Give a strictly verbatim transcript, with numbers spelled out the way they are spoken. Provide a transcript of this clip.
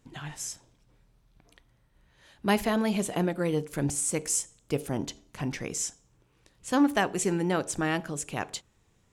Nice. My family has emigrated from six different countries. Some of that was in the notes my uncles kept.